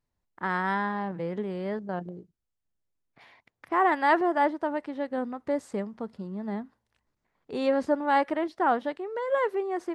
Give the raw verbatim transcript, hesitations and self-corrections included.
Ah, beleza. Cara, na verdade eu tava aqui jogando no P C um pouquinho, né? E você não vai acreditar, eu joguei bem levinho assim